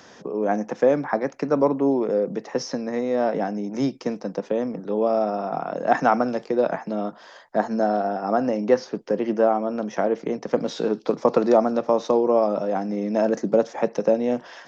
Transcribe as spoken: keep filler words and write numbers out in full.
يعني انت فاهم حاجات كده برضو، آه، بتحس ان هي يعني ليك انت انت فاهم اللي هو احنا عملنا كده، احنا احنا عملنا انجاز في التاريخ ده، عملنا مش عارف ايه انت فاهم، الس- الفترة دي عملنا فيها ثورة يعني نقلت البلد في حتة تانية.